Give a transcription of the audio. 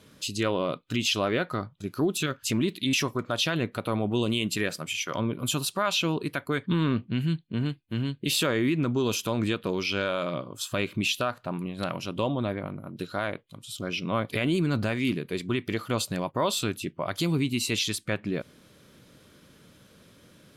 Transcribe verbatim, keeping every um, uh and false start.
сидело три человека, рекрутер, тимлид и еще какой-то начальник, которому было неинтересно вообще что. Он, он что-то спрашивал и такой, м-м, угу, угу, угу. И все, и видно было, что он где-то уже в своих мечтах, там, не знаю, уже дома, наверное, отдыхает там со своей женой. И они именно давили, то есть были перехлестные вопросы, типа, а кем вы видите себя через пять лет?